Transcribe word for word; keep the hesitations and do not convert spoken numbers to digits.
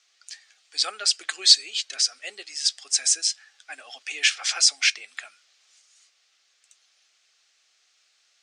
Besonders begrüße ich, dass am Ende dieses Prozesses eine europäische Verfassung stehen kann.